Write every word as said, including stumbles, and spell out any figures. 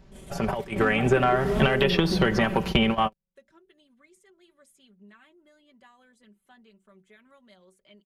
some healthy grains in our in our dishes. For example, quinoa. The company recently received nine million dollars in funding from General Mills and